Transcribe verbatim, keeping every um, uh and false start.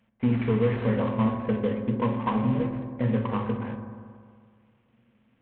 These thrillers were the haunts of the hippopotamus and the crocodile.